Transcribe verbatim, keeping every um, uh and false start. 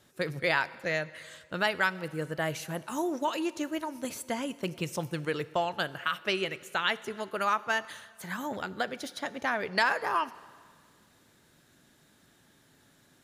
reacting. My mate rang me the other day. She went, oh, what are you doing on this day? Thinking something really fun and happy and exciting was going to happen. I said, oh, and let me just check my diary. No, no, I'm